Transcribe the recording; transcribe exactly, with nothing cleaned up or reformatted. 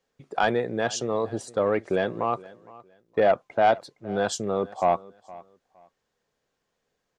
eine National Historic Landmark, der Platt National Park.